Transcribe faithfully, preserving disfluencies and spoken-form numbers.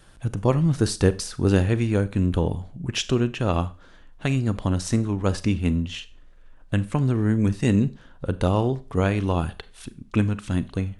At the bottom of the steps was a heavy oaken door, which stood ajar, hanging upon a single rusty hinge, and from the room within a dull grey light glimmered faintly.